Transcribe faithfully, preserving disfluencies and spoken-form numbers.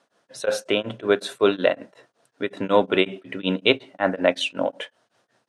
Sustained to its full length, with no break between it and the next note.